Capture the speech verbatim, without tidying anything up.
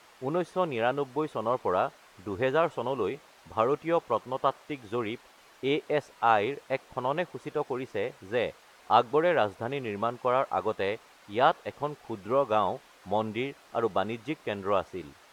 ঊনৈছশ নিৰানব্বৈ চনৰ পৰা দুহেজাৰ চনলৈ ভাৰতীয় প্ৰত্নতাত্ত্বিক জৰীপ (এ এছ আই)ৰ এক খননে সূচিত কৰিছে যে আকবৰে ৰাজধানী নিৰ্মাণ কৰাৰ আগতে ইয়াত এখন ক্ষুদ্ৰ গাঁও, মন্দিৰ আৰু বাণিজ্যিক কেন্দ্ৰ আছিল।